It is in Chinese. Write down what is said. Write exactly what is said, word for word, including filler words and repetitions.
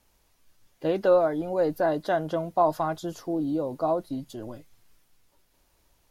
雷德尔因为在战争爆发之初已有高级职位。